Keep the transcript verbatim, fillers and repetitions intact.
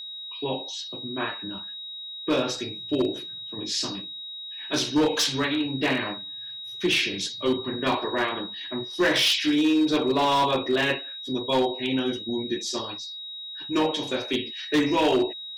clots of magma bursting forth from its summit. As rocks rained down, fissures opened up around them, and fresh streams of lava bled from the volcano's wounded sides. Knocked off their feet, they rolled